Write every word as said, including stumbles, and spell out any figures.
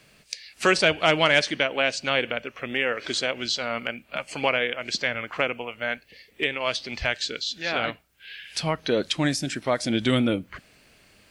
First, I, I want to ask you about last night, about the premiere, because that was, um, and uh, from what I understand, an incredible event in Austin, Texas. Yeah, so. I talked uh, twentieth Century Fox into doing the